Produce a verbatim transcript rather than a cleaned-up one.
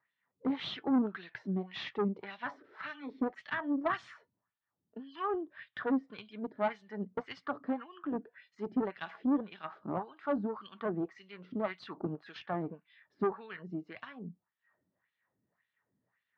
Ich Unglücksmensch, stöhnt er, was fange ich jetzt an, was? Nun, trösten ihn die Mitreisenden, es ist doch kein Unglück. Sie telegrafieren ihrer Frau und versuchen unterwegs in den Schnellzug umzusteigen. So holen Sie sie ein.